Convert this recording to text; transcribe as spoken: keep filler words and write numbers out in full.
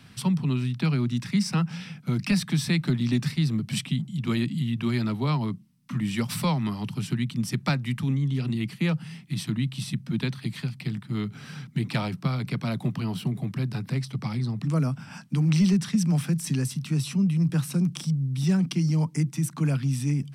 pour nos auditeurs et auditrices, hein, euh, qu'est-ce que c'est que l'illettrisme, puisqu'il il doit, il doit y en avoir euh, plusieurs formes, entre celui qui ne sait pas du tout ni lire ni écrire et celui qui sait peut-être écrire quelques... mais qui n'arrive pas, qui n'a pas la compréhension complète d'un texte, par exemple. Voilà. Donc l'illettrisme, en fait, c'est la situation d'une personne qui, bien qu'ayant été scolarisée